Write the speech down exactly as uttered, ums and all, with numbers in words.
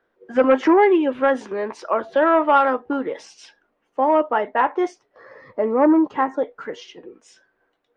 The majority of residents are Theravada Buddhists, followed by Baptist and Roman Catholic Christians.